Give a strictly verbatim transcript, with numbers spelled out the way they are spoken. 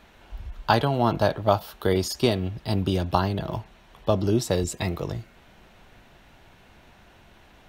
I don't want that rough gray skin and be albino, Bablu says angrily.